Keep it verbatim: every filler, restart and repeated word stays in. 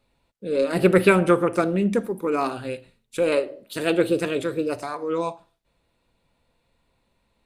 Eh, anche perché è un gioco talmente popolare, cioè credo che tra i giochi da tavolo